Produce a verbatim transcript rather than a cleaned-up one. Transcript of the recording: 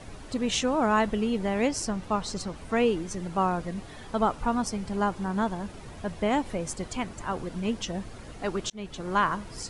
To be sure, I believe there is some farcical phrase in the bargain about promising to love none other, a barefaced attempt to outwit nature, at which nature laughs,